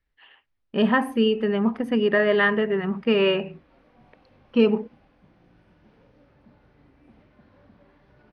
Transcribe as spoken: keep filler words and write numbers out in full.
Es así, tenemos que seguir adelante, tenemos que, que